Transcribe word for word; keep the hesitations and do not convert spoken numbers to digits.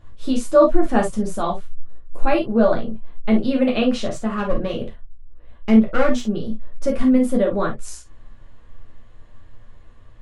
He still professed himself quite willing and even anxious to have it made, and urged me to commence it at once.